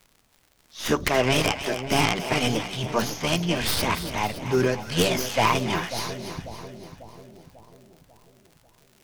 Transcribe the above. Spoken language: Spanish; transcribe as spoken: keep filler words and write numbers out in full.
Su carrera total para el equipo senior Shakhtar duró diez años.